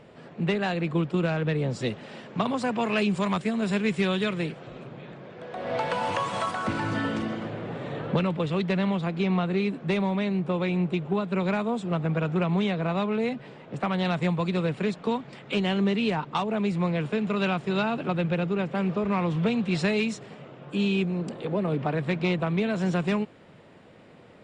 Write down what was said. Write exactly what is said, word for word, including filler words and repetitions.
de la agricultura almeriense. Vamos a por la información de servicio, Jordi. Bueno, pues hoy tenemos aquí en Madrid de momento veinticuatro grados, una temperatura muy agradable. Esta mañana hacía un poquito de fresco. En Almería, ahora mismo en el centro de la ciudad, la temperatura está en torno a los veintiséis y bueno, y parece que también la sensación